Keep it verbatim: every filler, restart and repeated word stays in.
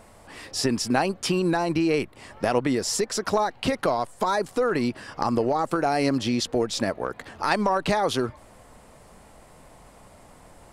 Since nineteen ninety-eight. That'll be a six o'clock kickoff, five thirty on the Wofford I M G Sports Network. I'm Mark Hauser.